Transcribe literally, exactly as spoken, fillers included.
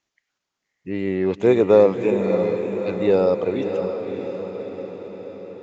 ¿Y usted qué tal tiene el día previsto?